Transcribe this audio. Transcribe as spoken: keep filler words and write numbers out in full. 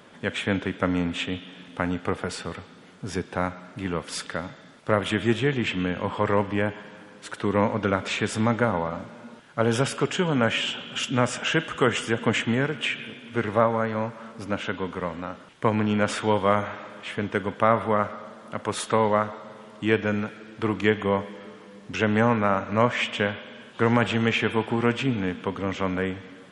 jak świętej pamięci pani profesor Zyta Gilowska. Wprawdzie wiedzieliśmy o chorobie, z którą od lat się zmagała, ale zaskoczyła nas, nas szybkość, z jaką śmierć wyrwała ją z naszego grona. Pomnij na słowa świętego Pawła, apostoła, jeden drugiego brzemiona noście, gromadzimy się wokół rodziny pogrążonej